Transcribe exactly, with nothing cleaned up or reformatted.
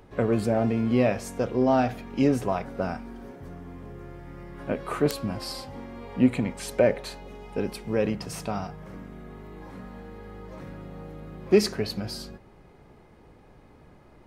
A resounding yes, that life is like that. At Christmas, you can expect that it's ready to start. This Christmas,